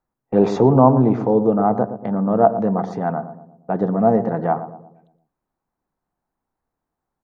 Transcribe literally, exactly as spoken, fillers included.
El seu nom li fou donat en honor de Marciana, la germana de Trajà.